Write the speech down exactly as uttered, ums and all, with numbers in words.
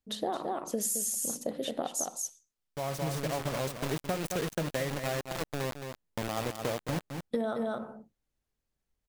ja, das ist sehr viel Spaß. Boah, das muss ich auch mal ausprobieren. Ich fand es so, ich dann Wellenreiten, so normale Surfen. Ja, ja.